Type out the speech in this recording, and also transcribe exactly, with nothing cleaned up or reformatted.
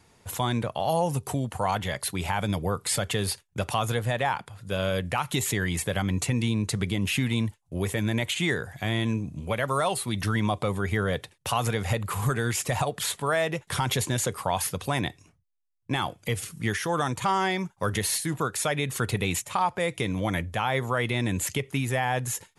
fund all the cool projects we have in the works, such as the Positive Head app, the docuseries that I'm intending to begin shooting within the next year, and whatever else we dream up over here at Positive Headquarters to help spread consciousness across the planet. Now, if you're short on time or just super excited for today's topic and want to dive right in and skip these ads,